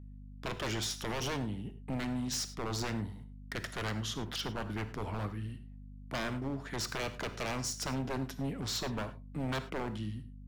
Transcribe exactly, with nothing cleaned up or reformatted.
Protože stvoření není splození, ke kterému jsou třeba dvě pohlaví. Pán Bůh je zkrátka transcendentní osoba, neplodí,